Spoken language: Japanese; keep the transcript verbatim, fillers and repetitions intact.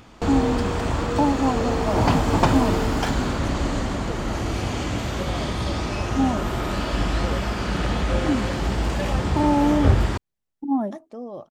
あと